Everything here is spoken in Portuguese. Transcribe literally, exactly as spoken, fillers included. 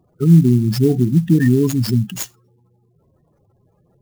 dando um jogo vitorioso juntos.